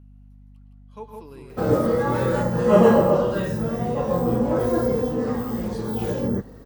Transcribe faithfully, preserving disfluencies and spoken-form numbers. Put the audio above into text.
Hopefully.